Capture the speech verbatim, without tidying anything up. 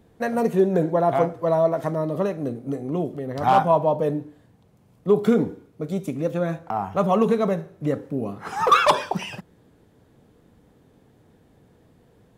นั่นนั่นคือหนึ่งเวลาคนเวลาคำนวณเขาเรียกหนึ่งหนึ่งลูกเนี่ยนะครับแล้วพอพอเป็นลูกครึ่งเมื่อกี้จิกเรียบใช่ไหมแล้วพอลูกครึ่งก็เป็นเรียบปัว